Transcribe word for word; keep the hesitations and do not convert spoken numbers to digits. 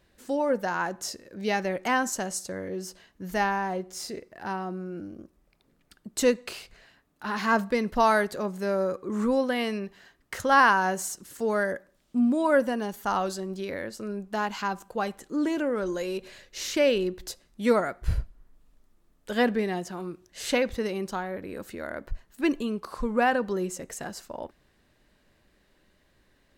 for that via their ancestors that um, took uh, have been part of the ruling class for more than a thousand years, and that have quite literally shaped Europe. غير بيناتهم, shaped the entirety of Europe. Have been incredibly successful.